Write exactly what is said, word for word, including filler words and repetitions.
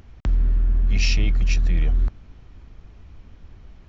ищейка четыре